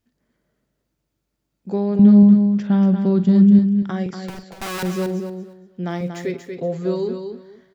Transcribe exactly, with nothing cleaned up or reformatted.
Gonotravogen, isoquazole, nitric ovule,